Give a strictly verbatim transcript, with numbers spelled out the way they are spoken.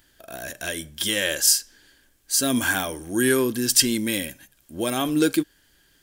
I, I guess, somehow reel this team in. What I'm looking